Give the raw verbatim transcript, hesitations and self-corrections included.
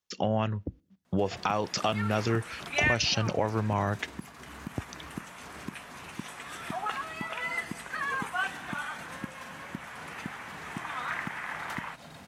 on without another question or remark.